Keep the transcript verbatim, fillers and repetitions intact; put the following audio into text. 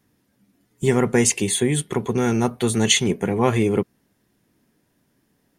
Європейський Союз пропонує надто значні переваги європейським підприємствам.